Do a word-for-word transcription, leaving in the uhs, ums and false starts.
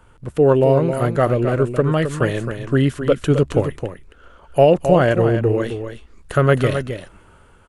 Before long, I got a letter from my friend, brief but to the point. All quiet, old boy. Come again.